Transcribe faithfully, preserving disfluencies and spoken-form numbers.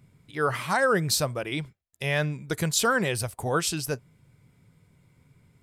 you're hiring somebody, and the concern is, of course, is that